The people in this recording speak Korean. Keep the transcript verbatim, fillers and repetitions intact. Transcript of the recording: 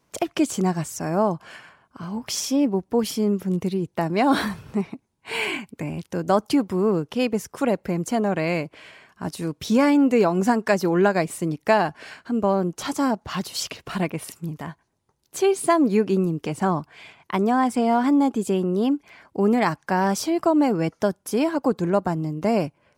짧게 지나갔어요. 아, 혹시 못 보신 분들이 있다면 네, 또 너튜브 케이비에스 쿨 에프엠 채널에 아주 비하인드 영상까지 올라가 있으니까 한번 찾아봐 주시길 바라겠습니다. 칠삼육이 님께서 안녕하세요 한나 디제이님. 오늘 아까 실검에 왜 떴지 하고 눌러봤는데